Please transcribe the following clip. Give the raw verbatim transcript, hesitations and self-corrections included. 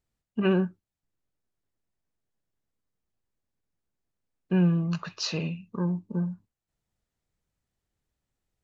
음. 음 그치. 음 음.